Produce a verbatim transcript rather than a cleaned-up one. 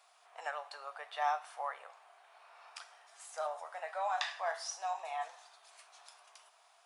and it'll do a good job for you. So we're going to go on to our snowman.